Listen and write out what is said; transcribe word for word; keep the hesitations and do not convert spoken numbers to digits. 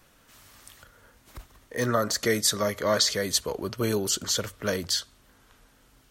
Inline skates are like ice skates but with wheels instead of blades.